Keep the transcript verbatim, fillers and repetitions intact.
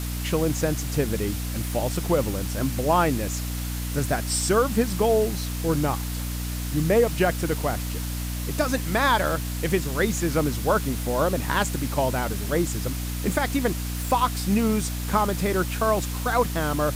insensitivity and false equivalence and blindness, does that serve his goals or not? You may object to the question. It doesn't matter if his racism is working for him. It has to be called out as racism. In fact, even Fox News commentator Charles Krauthammer